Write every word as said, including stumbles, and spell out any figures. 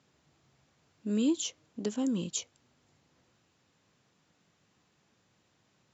меч два меч